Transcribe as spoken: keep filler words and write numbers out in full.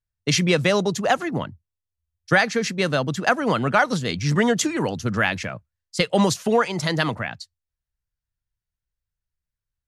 They should be available to everyone. Drag shows should be available to everyone, regardless of age. You should bring your two-year-old to a drag show. Say almost four in ten Democrats.